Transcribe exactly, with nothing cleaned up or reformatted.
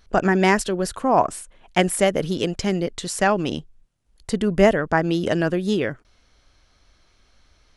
But my master was cross and said that he intended to sell me, to do better by me another year.